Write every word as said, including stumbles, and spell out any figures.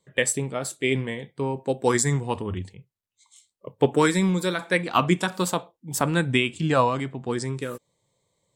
Testing का Spain में, तो पॉइजनिंग बहुत हो रही थी। पॉइजनिंग मुझे लगता है कि अभी तक तो सब सबने देख ही लिया होगा कि पॉइजनिंग क्या